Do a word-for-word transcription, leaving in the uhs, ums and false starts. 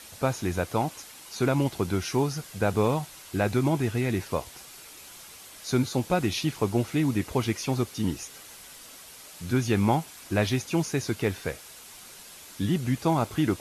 passent les attentes, cela montre deux choses. D'abord, la demande est réelle et forte. Ce ne sont pas des chiffres gonflés ou des projections optimistes. Deuxièmement, la gestion sait ce qu'elle fait. Libre du Temps a pris le